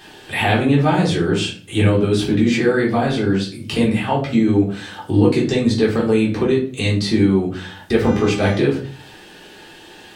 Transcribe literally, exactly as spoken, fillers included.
Having advisors, you know, those fiduciary advisors can help you look at things differently, put it into different perspective.